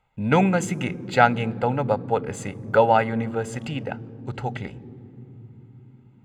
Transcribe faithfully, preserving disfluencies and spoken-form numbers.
ꯅꯨꯡ ꯑꯁꯤꯒꯤ ꯆꯥꯡꯌꯦꯡ ꯇꯧꯅꯕ ꯄꯣꯠ ꯑꯁꯤ ꯒꯣꯋꯥ ꯌꯨꯅꯤꯚꯔꯁꯤꯇꯤꯗ ꯎꯠꯊꯣꯛꯂꯤ꯫